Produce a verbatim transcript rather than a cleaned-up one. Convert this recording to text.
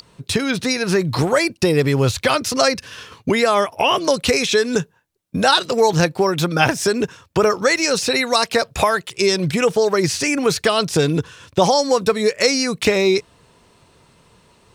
Tuesday is a great day to be a Wisconsinite. We are on location, not at the world headquarters of Madison, but at Radio City Rocket Park in beautiful Racine, Wisconsin, the home of W A U K